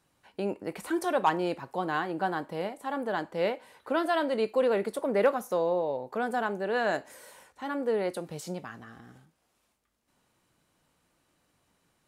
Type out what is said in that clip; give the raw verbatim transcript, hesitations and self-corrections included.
이렇게 상처를 많이 받거나 인간한테, 사람들한테, 그런 사람들이 입꼬리가 이렇게 조금 내려갔어. 그런 사람들은 사람들의 좀 배신이 많아.